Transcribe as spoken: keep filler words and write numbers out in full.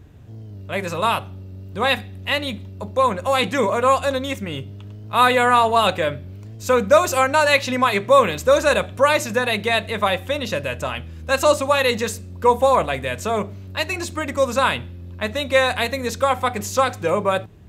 I like this a lot. Do I have any opponent? Oh, I do. Oh, they're all underneath me. Oh, you're all welcome. So those are not actually my opponents. Those are the prizes that I get if I finish at that time. That's also why they just go forward like that. So I think this is a pretty cool design. I think uh, I think this car fucking sucks though, but